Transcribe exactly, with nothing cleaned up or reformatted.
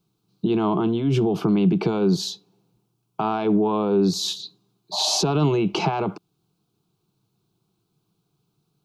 you know, unusual for me because I was suddenly catapulted